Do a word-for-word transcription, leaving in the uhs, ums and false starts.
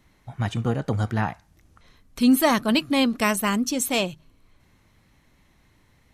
mà chúng tôi đã tổng hợp lại. Thính giả có nickname Cá Rán chia sẻ,